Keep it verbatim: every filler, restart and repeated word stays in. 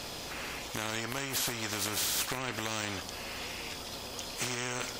Now you may see there's a scribe line here